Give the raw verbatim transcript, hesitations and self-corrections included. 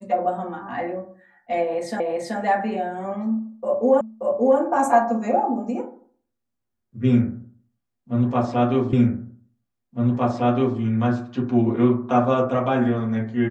Elba Ramalho, é, Xande Avião. O, o, o ano passado tu veio algum dia? Vim. Ano passado eu vim. Ano passado eu vim, mas tipo, eu tava trabalhando, né? Que